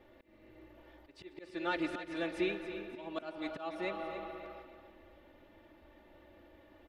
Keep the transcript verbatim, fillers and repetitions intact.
The chief guest tonight, His Excellency Muhammad Azmi Tasim.